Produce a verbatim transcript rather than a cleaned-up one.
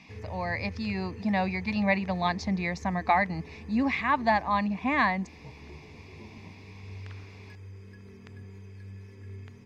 or if you, you know, you're getting ready to launch into your summer garden, you have that on hand.